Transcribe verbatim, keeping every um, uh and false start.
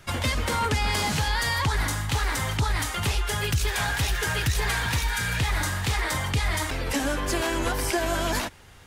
걱정 없어.